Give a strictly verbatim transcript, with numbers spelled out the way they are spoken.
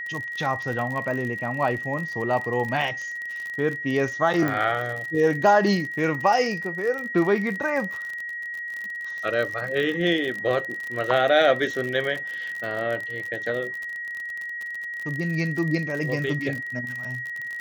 चुपचाप से जाऊंगा, पहले लेके आऊंगा आईफोन सोलह प्रो मैक्स, फिर पी एस फाइव, फिर गाड़ी, फिर बाइक, फिर दुबई की ट्रिप। अरे भाई बहुत मजा आ रहा है अभी सुनने में। ठीक है चल, तू गिन गिन तू गिन पहले गिन तू गिन।